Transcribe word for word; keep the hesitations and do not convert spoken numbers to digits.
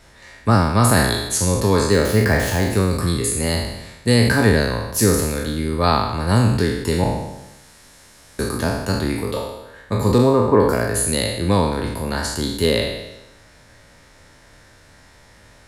まあまさにその当時では世界最強の国ですね。で、彼らの強さの理由は、まあ、何と言ってもだったということ。まあ、子供の頃からですね、馬を乗りこなしていて、